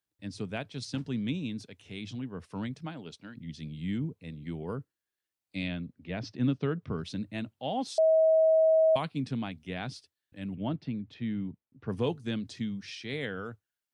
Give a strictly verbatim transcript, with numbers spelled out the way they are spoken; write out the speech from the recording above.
And so that just simply means occasionally referring to my listener using you and your and guest in the third person, and also talking to my guest and wanting to provoke them to share